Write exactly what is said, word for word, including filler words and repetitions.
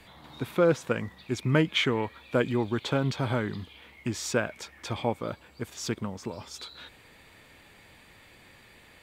The first thing is make sure that your return to home is set to hover if the signal's lost.